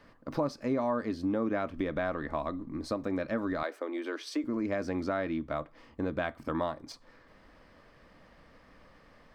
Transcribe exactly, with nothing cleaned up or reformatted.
Plus, A R is no doubt to be a battery hog, something that every iPhone user secretly has anxiety about in the back of their minds.